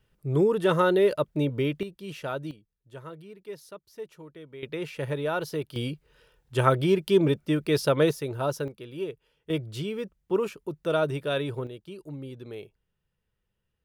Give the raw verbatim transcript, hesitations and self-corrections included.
नूरजहाँ ने अपनी बेटी की शादी जहाँगीर के सबसे छोटे बेटे शहरयार से की, जहाँगीर की मृत्यु के समय सिंहासन के लिए एक जीवित पुरुष उत्तराधिकारी होने की उम्मीद में।